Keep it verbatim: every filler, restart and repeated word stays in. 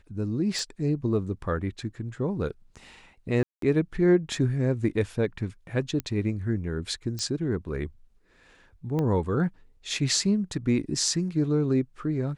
the least able of the party to control it, and it appeared to have the effect of agitating her nerves considerably. Moreover, she seemed to be singularly preoccupied